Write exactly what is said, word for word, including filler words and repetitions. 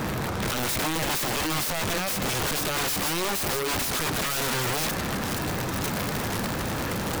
On the screen is the video settings. You click on the screens, or you click on the